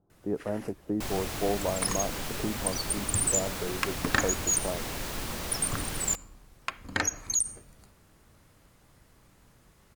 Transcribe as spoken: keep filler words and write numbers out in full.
The Atlantic seaboard fall line marks the Piedmont's east boundary with the coastal plain.